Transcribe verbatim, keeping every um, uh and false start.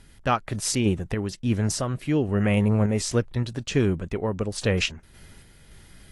Doc could see that there was even some fuel remaining when they slipped into the tube at the orbital station.